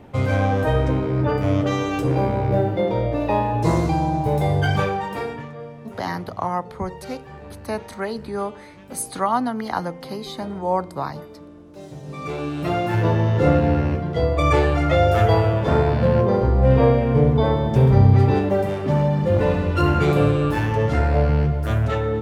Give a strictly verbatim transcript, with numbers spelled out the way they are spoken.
Band are protected radio astronomy allocation worldwide.